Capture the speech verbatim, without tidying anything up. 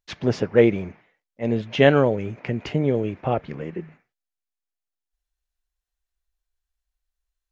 explicit rating and is generally continually populated.